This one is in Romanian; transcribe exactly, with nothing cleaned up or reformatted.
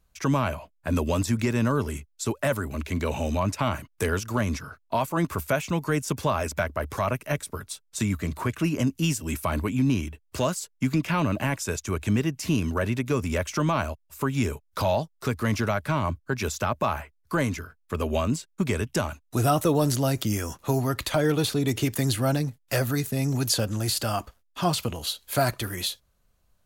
extra mile, and the ones who get in early so everyone can go home on time. There's Grainger, offering professional-grade supplies backed by product experts so you can quickly and easily find what you need. Plus, you can count on access to a committed team ready to go the extra mile for you. Call, click Grainger dot com, or just stop by. Grainger, for the ones who get it done. Without the ones like you, who work tirelessly to keep things running, everything would suddenly stop. Hospitals, factories,